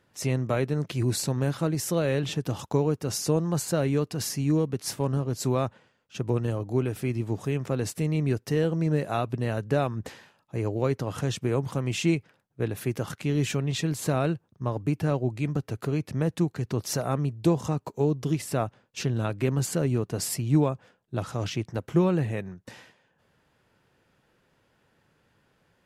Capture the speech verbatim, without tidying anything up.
ציין ביידן כי הוא סומך על ישראל שתחקור את אסון מסעיות הסיוע בצפון הרצועה, שבו נהרגו לפי דיווחים פלסטינים יותר ממאה בני אדם. האירוע התרחש ביום חמישי, ולפי תחקיר ראשוני של צה"ל, מרבית ההרוגים בתקרית מתו כתוצאה מדוחק או דריסה של נהגי מסעיות הסיוע, לאחר שהתנפלו עליהן.